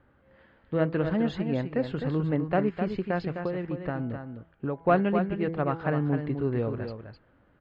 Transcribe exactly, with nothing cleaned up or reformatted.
Durante los años siguientes, su salud mental y física se fue debilitando, lo cual no le impidió trabajar en multitud de obras.